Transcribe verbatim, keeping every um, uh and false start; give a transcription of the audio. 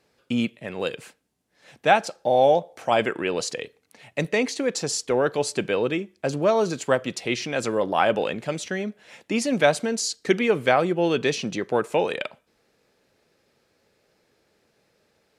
eat, and live. That's all private real estate. And thanks to its historical stability, as well as its reputation as a reliable income stream, these investments could be a valuable addition to your portfolio.